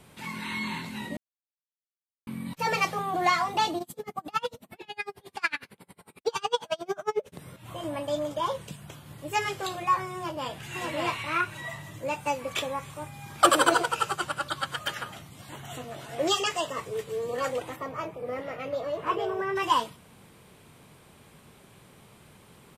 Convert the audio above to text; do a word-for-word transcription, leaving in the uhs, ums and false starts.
Sama na itong dulaon day, di si maguday. Ano lang kita? Di ali, mayroon. Yan, manday ni day. Isa man itong dulaon nga day. Wala ka. Wala tag-doktor ako. Unya na kay ka. Murag makasabaan kung mama ani oy. Adi mong mama day.